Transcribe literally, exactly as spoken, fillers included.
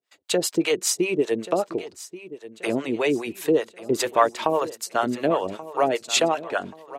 just to get seated and buckled. The only way we fit is if our tallest son, Noah, rides shotgun